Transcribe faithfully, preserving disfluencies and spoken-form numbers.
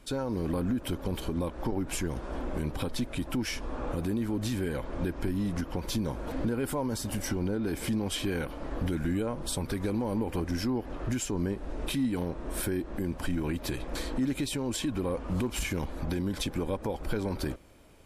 concerne la lutte contre la corruption, une pratique qui touche à des niveaux divers des pays du continent. Les réformes institutionnelles et financières de l'U A sont également à l'ordre du jour du sommet qui en fait une priorité. Il est question aussi de l'adoption des multiples rapports présentés.